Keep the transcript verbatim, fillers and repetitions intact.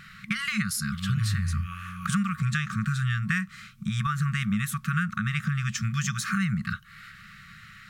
일, 이위였어요. 전체에서. 그 정도로 굉장히 강타전이었는데 이번 상대인 미네소타는 아메리칸 리그 중부지구 삼 위입니다.